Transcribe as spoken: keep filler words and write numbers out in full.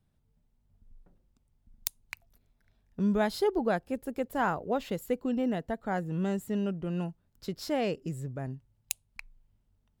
Mmarahyɛbagua ketekete a wɔhwɛ Sekunda Ntakrae Mansin no do no kyekyɛɛ edziban.